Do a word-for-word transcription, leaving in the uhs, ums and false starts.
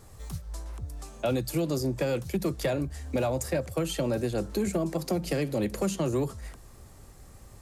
On est toujours dans une période plutôt calme, mais la rentrée approche et on a déjà deux jeux importants qui arrivent dans les prochains jours.